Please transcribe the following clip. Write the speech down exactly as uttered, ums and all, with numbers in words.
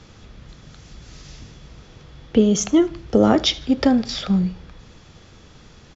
песня плачь и танцуй